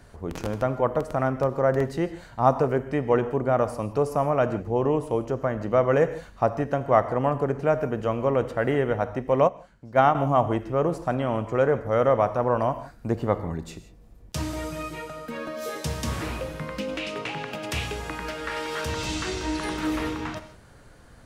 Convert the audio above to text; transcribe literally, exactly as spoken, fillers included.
होइछन कटक स्थानांतर करा जायछि। आहत व्यक्ति बड़ीपुर गाँव संतोष सामल आज भोरू शौच पर जिबा बेले हाथी तांको आक्रमण करथिला। तेबे जंगल छाड़ी एबे हाथीपल गाँ मुहा होइथिबारु स्थानीय अंचल में भयर वातावरण देखा मिली।